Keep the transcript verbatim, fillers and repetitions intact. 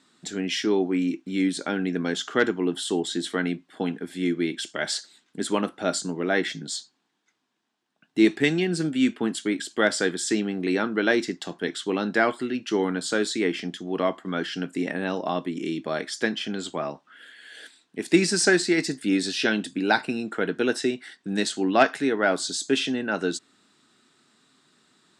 to ensure we use only the most credible of sources for any point of view we express is one of personal relations. The opinions and viewpoints we express over seemingly unrelated topics will undoubtedly draw an association toward our promotion of the N L R B E by extension as well. If these associated views are shown to be lacking in credibility, then this will likely arouse suspicion in others